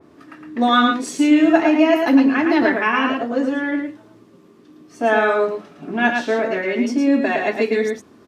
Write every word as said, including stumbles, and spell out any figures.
long tube, I guess. I mean, I've never had a lizard, so I'm not sure what they're into, but I figure